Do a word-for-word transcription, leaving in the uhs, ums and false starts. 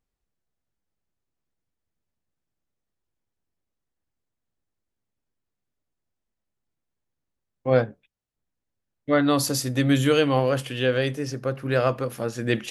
Ouais. Ouais, non, ça c'est démesuré, mais en vrai, je te dis la vérité, c'est pas tous les rappeurs. Enfin, c'est des petits